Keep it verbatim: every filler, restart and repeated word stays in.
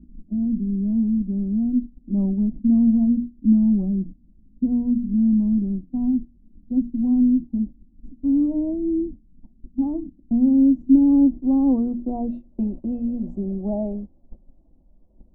air deodorant, no wick, no weight, no waste, kills room odor fast, just one quick spray. Have air smell flower fresh the easy way.